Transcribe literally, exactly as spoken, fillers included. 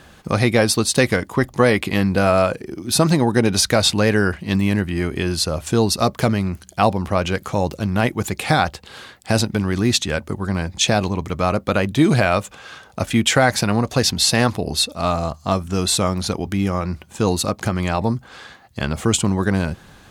Well, hey, guys, let's take a quick break. And uh, something we're going to discuss later in the interview is uh, Phil's upcoming album project called A Night with a Cat. Hasn't been released yet, but we're going to chat a little bit about it. But I do have a few tracks, and I want to play some samples uh, of those songs that will be on Phil's upcoming album. And the first one we're going to